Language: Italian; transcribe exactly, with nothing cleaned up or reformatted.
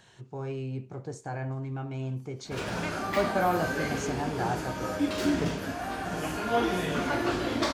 puoi protestare anonimamente, eccetera. Poi però alla fine se n'è andata perché